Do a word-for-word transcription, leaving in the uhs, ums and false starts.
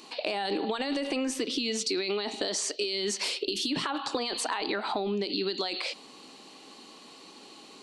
And one of the things that he is doing with this is if you have plants at your home that you would like